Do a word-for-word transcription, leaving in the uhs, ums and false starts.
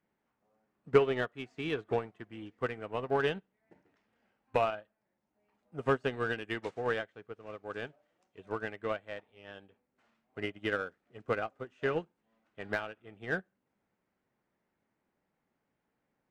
building our P C is going to be putting the motherboard in. But the first thing we're going to do before we actually put the motherboard in is we're going to go ahead and we need to get our input-output shield and mount it in here.